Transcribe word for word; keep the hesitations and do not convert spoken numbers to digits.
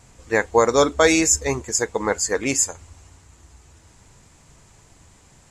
de acuerdo al país en que se comercializa.